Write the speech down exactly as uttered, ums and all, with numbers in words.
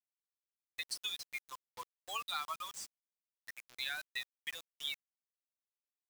Texto escrito por Olga Ábalos, editorial de Número diez.